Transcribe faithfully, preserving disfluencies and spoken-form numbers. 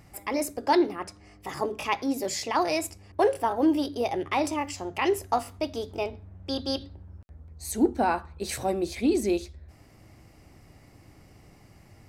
alles begonnen hat, warum K I so schlau ist und warum wir ihr im Alltag schon ganz oft begegnen. Piep, piep. Super, ich freue mich riesig.